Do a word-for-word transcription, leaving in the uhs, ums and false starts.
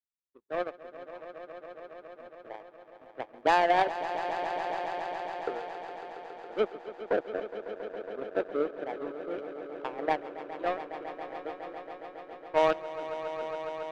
Todos las miradas, esto que traduce a la relación con